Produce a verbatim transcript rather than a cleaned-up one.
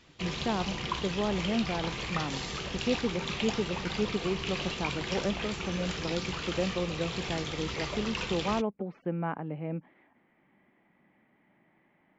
נשאר שבוע להם ועל עצמם. חיכיתי וחיכיתי וחיכיתי ואיש לא כתב. עברו עשר שנים כבר הייתי סטודנט באוניברסיטה העברית, ואפילו שורה לא פורסמה עליהם.